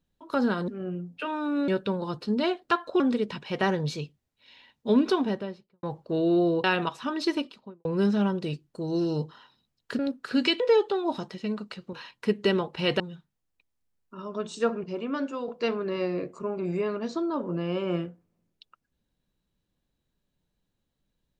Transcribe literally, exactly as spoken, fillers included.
까지는 아니 음. 좀이었던 것 같은데 딱 사람들이 다 배달 음식 엄청 배달시켜 먹고 배달 막 삼시세끼 거의 먹는 사람도 있고 그 그게 트렌드였던 것 같아 생각해 보면. 그때 막 배달 아 그 진짜 그럼 대리만족 때문에 그런 게 유행을 했었나 보네.